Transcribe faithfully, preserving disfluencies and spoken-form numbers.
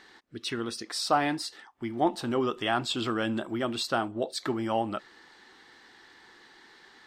materialistic science. We want to know that the answers are in, that we understand what's going on.